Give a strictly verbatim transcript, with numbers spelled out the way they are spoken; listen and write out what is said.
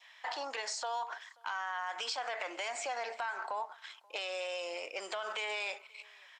que ingresó a dicha dependencia del banco, eh, en donde